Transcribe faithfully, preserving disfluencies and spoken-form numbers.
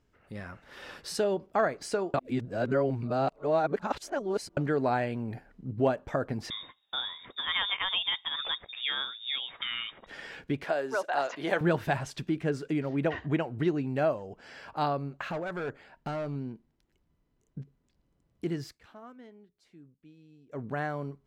Yeah. So, all right. So, what's underlying what Parkinson's? Because real uh, yeah, real fast. Because you know we don't we don't really know. Um, however, um, it is common to be around